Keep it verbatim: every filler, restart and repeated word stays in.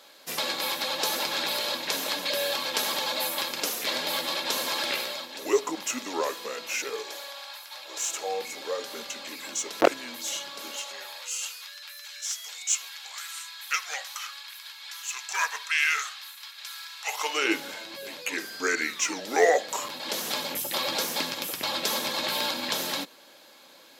Welcome to the Rockman Show. It's time for Rockman to give his opinions, his views, his thoughts on life and rock. So grab a beer, buckle in, and get ready to rock.